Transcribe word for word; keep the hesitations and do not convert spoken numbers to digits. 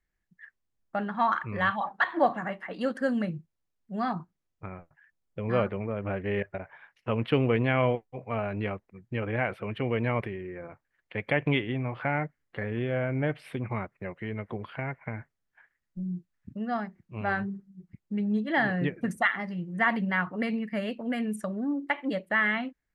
Còn họ ừ. là họ bắt buộc là phải phải yêu thương mình, đúng không? À, đúng rồi, đúng rồi, bởi vì uh, sống chung với nhau, uh, nhiều nhiều thế hệ sống chung với nhau thì uh, cái cách nghĩ nó khác, cái uh, nếp sinh hoạt nhiều khi nó cũng khác ha. Ừ, đúng rồi. Ừ. Và mình nghĩ là Nh thực ra thì gia đình nào cũng nên như thế, cũng nên sống tách biệt ra ấy.